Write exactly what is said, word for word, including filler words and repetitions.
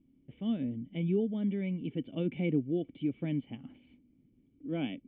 the phone, and you're wondering if it's okay to walk to your friend's house. Right.